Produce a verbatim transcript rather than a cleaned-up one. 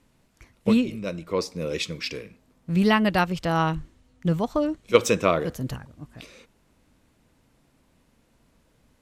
und Wie, Ihnen dann die Kosten in Rechnung stellen. Wie lange darf ich da? Eine Woche? vierzehn Tage. vierzehn Tage, okay.